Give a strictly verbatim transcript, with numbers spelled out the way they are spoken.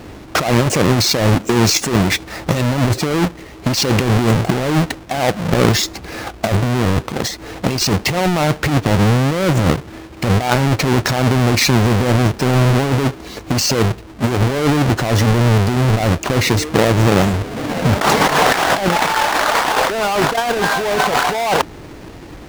triumphantly say, "It is finished." And number three, he said there'd be a great outburst of miracles. And he said, "Tell my people never to buy into the condemnation of the devil they're unworthy." He said, "You're worthy because you've been redeemed by the precious blood of the Lamb." And, you know, that is worth applauding.